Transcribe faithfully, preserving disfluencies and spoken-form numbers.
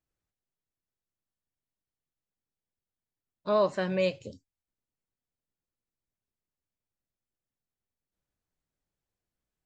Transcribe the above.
اه، فهماكي.